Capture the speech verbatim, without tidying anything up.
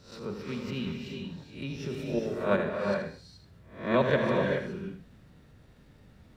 for three teams, each of four players. Welcome, welcome.